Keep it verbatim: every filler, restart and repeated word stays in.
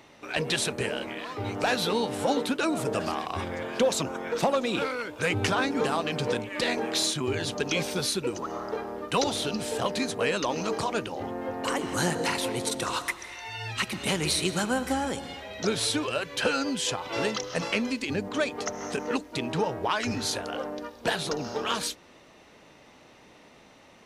and disappeared. Basil vaulted over the bar. Dawson, follow me. They climbed down into the dank sewers beneath the saloon. Dawson felt his way along the corridor. My word, Basil, it's dark. I can barely see where we're going. The sewer turned sharply and ended in a grate that looked into a wine cellar. Basil grasped